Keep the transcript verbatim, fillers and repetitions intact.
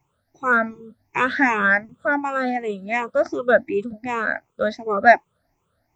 ความอาหาร ความอะไร อะไรอย่างเงี้ย ก็คือแบบดีทุกอย่าง โดยเฉพาะแบบ